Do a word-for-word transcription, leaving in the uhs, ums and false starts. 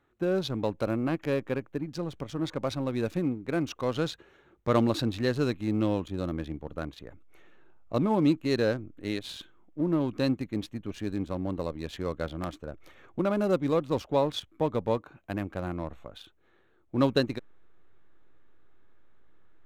amb el tarannà que caracteritza les persones que passen la vida fent grans coses, però amb la senzillesa de qui no els hi dona més importància. El meu amic era, és, una autèntica institució dins el món de l'aviació a casa nostra, una mena de pilots dels quals, a poc a poc, anem quedant orfes. Una autèntica...